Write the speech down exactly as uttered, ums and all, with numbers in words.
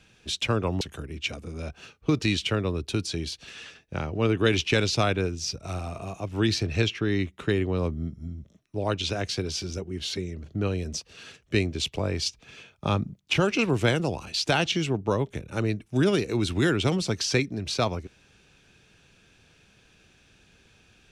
turned on massacred each other. The Houthis turned on the Tutsis. Uh, one of the greatest genocides uh, of recent history, creating one of the largest exoduses that we've seen, with millions being displaced. Um, churches were vandalized. Statues were broken. I mean, really, it was weird. It was almost like Satan himself. Like